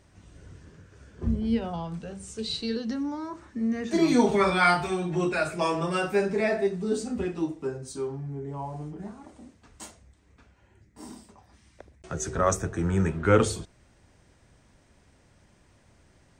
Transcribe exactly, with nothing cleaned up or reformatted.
Jo, bet su šildymu, nežinau. Trijų kvadratų butas Londono centre, tik du šimtai tūkstančių milijonų milijardų. Atsikraustė kaimynai garsūs.